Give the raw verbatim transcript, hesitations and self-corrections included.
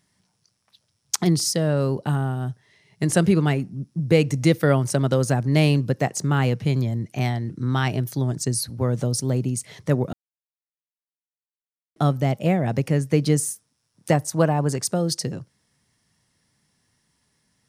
And so, uh, and some people might beg to differ on some of those I've named, but that's my opinion. And my influences were those ladies that were of that era, because they just, that's what I was exposed to.